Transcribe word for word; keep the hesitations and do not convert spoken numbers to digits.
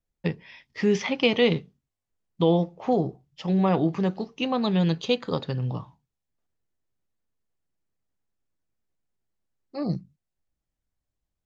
네, 그 세 개를 넣고 정말 오븐에 굽기만 하면은 케이크가 되는 거야. 응.